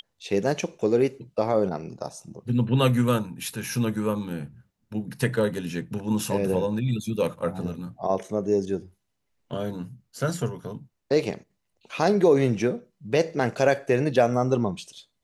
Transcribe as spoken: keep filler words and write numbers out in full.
Şeyden çok Polaroid daha önemliydi aslında. Buna, buna güven, işte şuna güvenme. Bu tekrar gelecek. Bu bunu saldı Evet, evet. falan diye yazıyordu ar- Aynen. arkalarına. Altına da yazıyordu. Aynen. Sen sor bakalım. Peki. Hangi oyuncu Batman karakterini canlandırmamıştır?